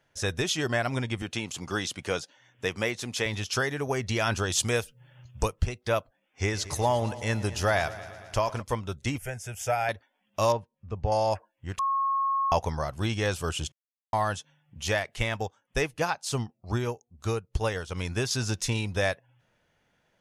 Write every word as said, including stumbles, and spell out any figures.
said this year, man, I'm going to give your team some grease because they've made some changes, traded away DeAndre Smith, but picked up his clone in the draft. Talking from the defensive side of the ball, your Malcolm Rodriguez versus Barnes, Jack Campbell. They've got some real good players. I mean, this is a team that